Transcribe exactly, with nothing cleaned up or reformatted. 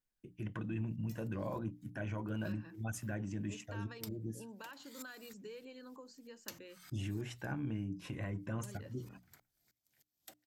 ele produz mu- muita droga e tá jogando ali Aham. numa cidadezinha dos E Estados estava em- Unidos. embaixo do nariz dele e ele não conseguia saber. Justamente. É, então, Olha sabe? só.